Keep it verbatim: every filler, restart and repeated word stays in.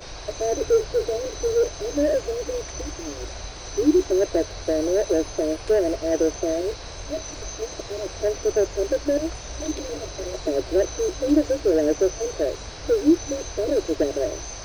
Ad is designed for your ever-evolving species. Beauty pots experiment with faster and other things. At a comfortable temperature, temperature modifiers let you individualize your comfort, so you sleep better together.